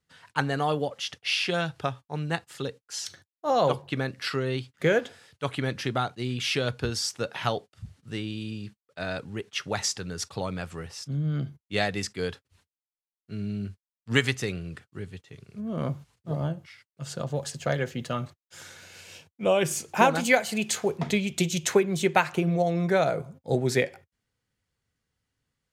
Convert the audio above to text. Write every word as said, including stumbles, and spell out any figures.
And then I watched Sherpa on Netflix. Oh. Documentary. Good. Documentary about the Sherpas that help the uh, rich Westerners climb Everest. Mm. Yeah, it is good. Mm. Riveting. Riveting. Oh, all right. I've watched the trailer a few times. Nice. How on, did you actually twi- do you did you twinge your back in one go, or was it